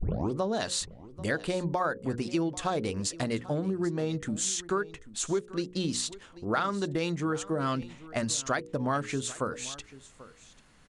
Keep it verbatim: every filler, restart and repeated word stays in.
Nevertheless, there came Bart with the ill tidings, and it only remained to skirt swiftly east, round the dangerous ground, and strike the marshes first.